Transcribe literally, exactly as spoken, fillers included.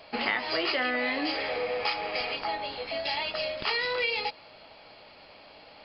Halfway done.